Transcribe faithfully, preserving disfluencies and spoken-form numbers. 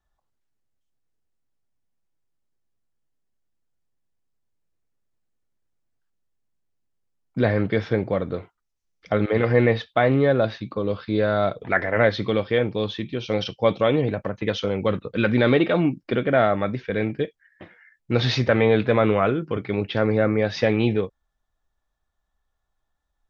Las empiezo en cuarto. Al menos en España, la psicología, la carrera de psicología en todos sitios son esos cuatro años y las prácticas son en cuarto. En Latinoamérica mm, creo que era más diferente. No sé si también el tema anual, porque muchas amigas mías se han ido.